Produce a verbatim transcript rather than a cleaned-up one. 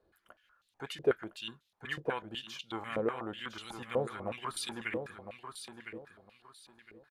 Petit à petit, Newport Beach devint alors le lieu de résidence de nombreuses célébrités.